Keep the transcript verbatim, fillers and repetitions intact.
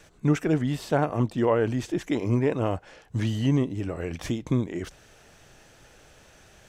Nu skal det vise sig, om de royalistiske englændere vigende i loyaliteten efter